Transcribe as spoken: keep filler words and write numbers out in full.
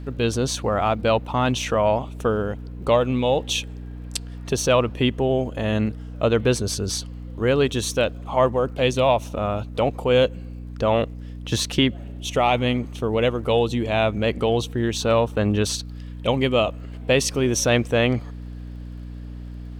a business where I bale pine straw for garden mulch to sell to people and other businesses. Really just that hard work pays off. Uh, don't quit. Don't just keep striving for whatever goals you have. Make goals for yourself and just don't give up. Basically the same thing.